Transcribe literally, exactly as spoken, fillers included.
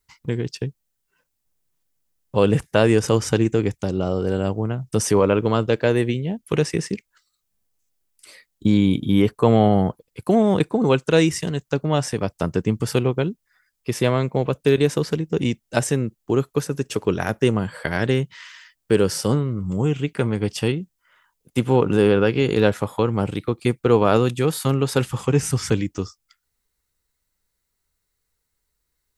¿Me cachai? O el estadio Sausalito que está al lado de la laguna. Entonces igual algo más de acá de Viña, por así decir. Y, y es como, es como, es como igual tradición, está como hace bastante tiempo ese local, que se llaman como Pastelería Sausalito, y hacen puras cosas de chocolate, manjares, pero son muy ricas, ¿me cachai? Tipo, de verdad que el alfajor más rico que he probado yo son los alfajores Sausalitos.